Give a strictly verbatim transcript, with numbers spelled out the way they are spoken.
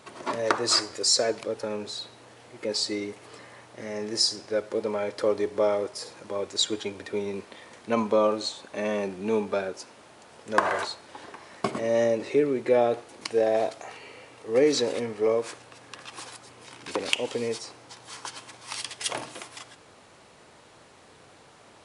and this is the side buttons, you can see, and this is the button I told you about about the switching between numbers and numpad numbers. And here we got the Razer envelope. I'm gonna open it.